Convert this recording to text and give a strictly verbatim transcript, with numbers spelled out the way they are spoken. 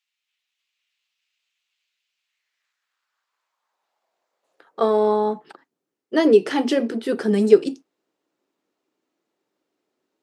哦，那你看这部剧可能有一